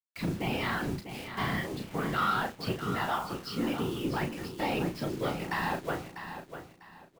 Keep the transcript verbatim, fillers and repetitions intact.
command, and we're not taking that opportunity, like I say, to look at what